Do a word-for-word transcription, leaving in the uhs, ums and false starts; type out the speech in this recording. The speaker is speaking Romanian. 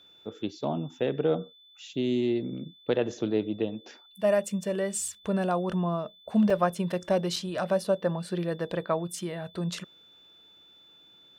frison, febră și părea destul de evident. Dar ați înțeles până la urmă cum de v-ați infectat, deși aveați toate măsurile de precauție atunci?